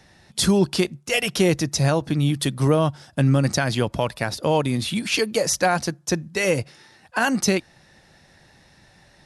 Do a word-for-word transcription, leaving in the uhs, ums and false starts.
toolkit dedicated to helping you to grow and monetize your podcast audience. You should get started today and take